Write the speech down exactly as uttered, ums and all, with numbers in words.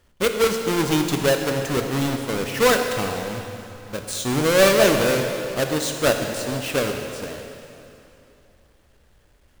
It was easy to get them to agree for a short time, but sooner or later a discrepancy showed itself.